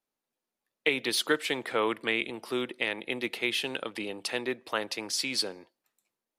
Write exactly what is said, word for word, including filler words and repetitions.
A description code may include an indication of the intended planting season.